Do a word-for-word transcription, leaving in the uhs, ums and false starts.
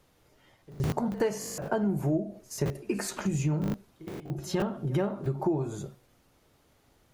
Elle conteste à nouveau cette exclusion et obtient gain de cause.